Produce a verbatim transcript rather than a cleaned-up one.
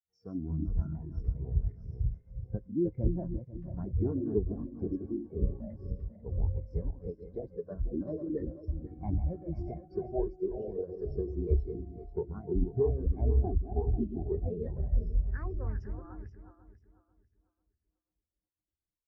Someone dies for us. But you can have it by joining the Walk City P A O S. The walk itself takes just about eleven minutes, and every step supports the A L S Association, providing care and hope for people with A L S. I'm going to walk.